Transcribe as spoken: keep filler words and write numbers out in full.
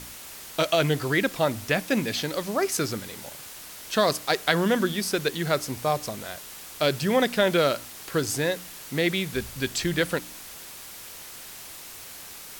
a, an agreed upon definition of racism anymore. Charles, I, I remember you said that you had some thoughts on that. Uh, do you want to kind of present maybe the, the two different